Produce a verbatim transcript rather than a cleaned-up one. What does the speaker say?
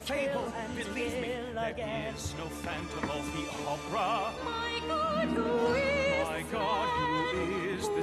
Fable, believe me, there is no Phantom of the Opera. My God, who is My God, who is